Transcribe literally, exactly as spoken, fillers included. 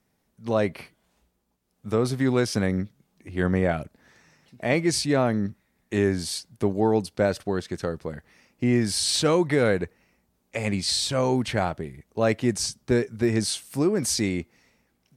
like, those of you listening, hear me out. Angus Young is the world's best worst guitar player. He is so good, and he's so choppy. Like, it's the, the his fluency